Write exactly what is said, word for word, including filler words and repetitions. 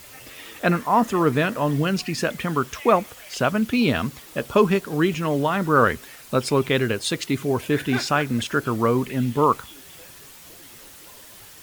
And an author event on Wednesday, September twelfth, seven p.m. at Pohick Regional Library. That's located at sixty-four fifty Seiden Stricker Road in Burke.